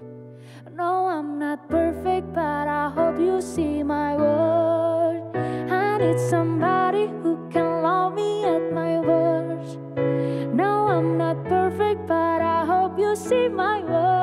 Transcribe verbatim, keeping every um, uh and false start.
No, I'm not perfect, but I hope you see my worth. I need somebody who can love me at my worst. No, I'm not perfect, but I hope you see my worth.